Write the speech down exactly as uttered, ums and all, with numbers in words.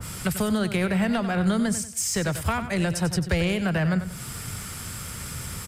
har fået noget gave. Det handler om, er der noget, man sætter frem eller tager tilbage, når det er man